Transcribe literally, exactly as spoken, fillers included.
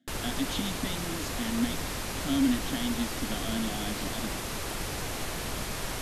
uh, achieve things and make permanent changes to their own lives or other